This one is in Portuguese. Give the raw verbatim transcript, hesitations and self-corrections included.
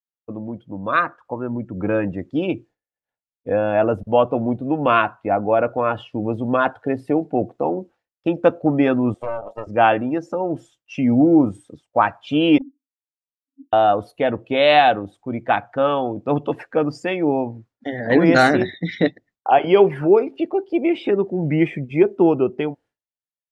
muito no mato, como é muito grande aqui, elas botam muito no mato, e agora com as chuvas o mato cresceu um pouco. Então, quem está comendo os ovos das galinhas são os tius, os coatis, uh, os quero-queros, os curicacão. Então, eu estou ficando sem ovo. É, aí, então, dá, esse... né? Aí eu vou e fico aqui mexendo com o bicho o dia todo. Eu tenho